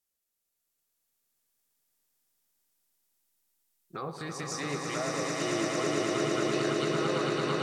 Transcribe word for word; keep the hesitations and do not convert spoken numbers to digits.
No, sí, sí, sí, claro. Y bueno, cuéntame, ¿has viajado a algún